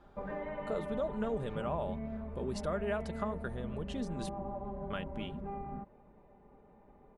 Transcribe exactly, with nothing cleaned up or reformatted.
Because we don't know him at all, but we started out to conquer him, which isn't as might be.